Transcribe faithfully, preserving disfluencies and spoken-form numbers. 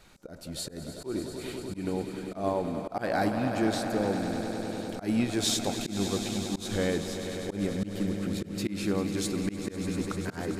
that you said you put it. You know, um, are, are you just um, are you just stalking over people's heads when you're making a presentation just to make them look nice?